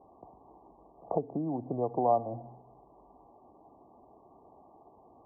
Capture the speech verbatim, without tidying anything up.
Какие у тебя планы?